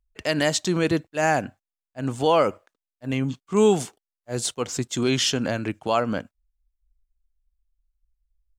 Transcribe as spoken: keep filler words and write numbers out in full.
an estimated plan and work and improve as per situation and requirement.